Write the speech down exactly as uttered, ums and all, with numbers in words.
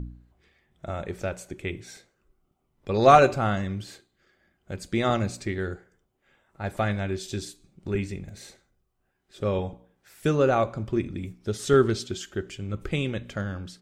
uh, if that's the case. But a lot of times, let's be honest here, I find that it's just laziness. So fill it out completely. The service description, the payment terms,